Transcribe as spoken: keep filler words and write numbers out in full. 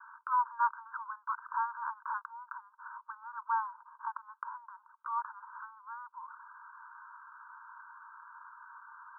Driving up a little way Butch Caver and Paddington, when in a way had an attendant brought him three roubles.